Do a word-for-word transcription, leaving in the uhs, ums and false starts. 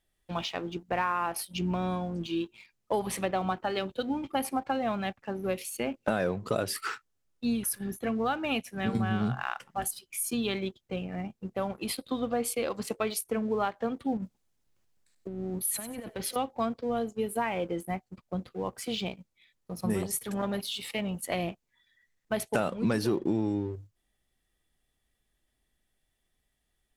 uma chave de braço, de mão, de... Ou você vai dar um mata-leão. Todo mundo conhece o mata-leão, né? Por causa do U F C. Ah, é um clássico. Isso, um estrangulamento, né? Uhum. Uma, uma asfixia ali que tem, né? Então, isso tudo vai ser... Você pode estrangular tanto o sangue da pessoa quanto as vias aéreas, né? Quanto o oxigênio. Então, são é. dois estrangulamentos diferentes. É. Mas, pô, tá, muito... mas o... o...